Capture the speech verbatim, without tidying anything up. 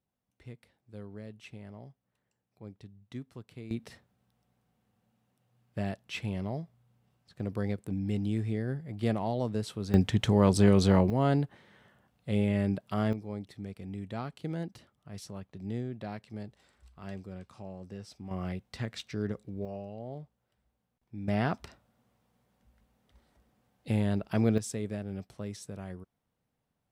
pick the red channel. I'm going to duplicate that channel. It's going to bring up the menu here. Again, all of this was in tutorial zero zero one. And I'm going to make a new document. I selected new document. I'm going to call this my textured wall map. And I'm going to save that in a place that I